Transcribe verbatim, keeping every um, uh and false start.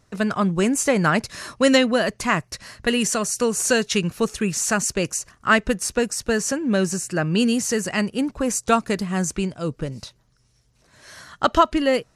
On Wednesday night when they were attacked. Police are still searching for three suspects. I P I D spokesperson Moses Dlamini says an inquest docket has been opened. A popular